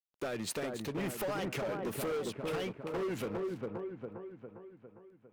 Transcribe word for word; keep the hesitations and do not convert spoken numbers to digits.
Ladies, thanks to new fire code, the first paint proven.